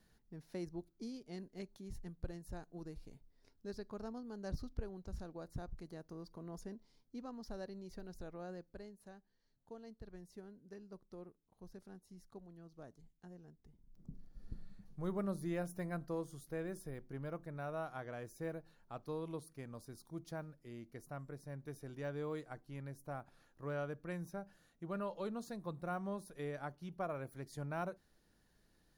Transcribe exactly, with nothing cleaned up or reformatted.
en Facebook y en X en Prensa U D G. Les recordamos mandar sus preguntas al WhatsApp que ya todos conocen y vamos a dar inicio a nuestra rueda de prensa con la intervención del doctor José Francisco Muñoz Valle. Adelante. Muy buenos días, tengan todos ustedes. Eh, primero que nada, agradecer a todos los que nos escuchan y que están presentes el día de hoy aquí en esta rueda de prensa. Y bueno, hoy nos encontramos eh, aquí para reflexionar